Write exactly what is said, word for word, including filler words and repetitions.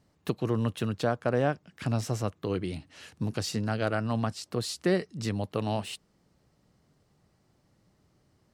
ところのちのちゃからや金笹とびん昔ながらの町として地元の